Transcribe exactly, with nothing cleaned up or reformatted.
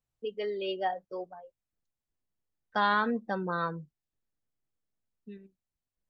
निकल लेगा तो भाई काम तमाम। हम्म।